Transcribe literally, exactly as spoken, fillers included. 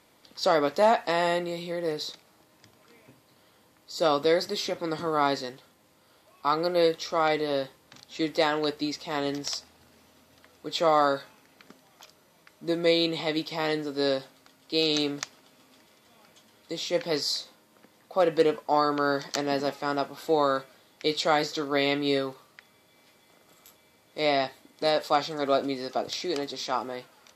Sorry about that, and yeah, here it is. So, there's the ship on the horizon. I'm gonna try to shoot it down with these cannons, which are the main heavy cannons of the game. This ship has quite a bit of armor, and as I found out before, it tries to ram you. Yeah, that flashing red light means it's about to shoot, and it just shot me.